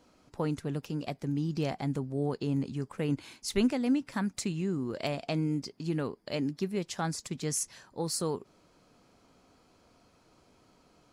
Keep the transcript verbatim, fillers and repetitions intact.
point, we're looking at the media and the war in Ukraine. Zwinka, let me come to you uh, and, you know, and give you a chance to just also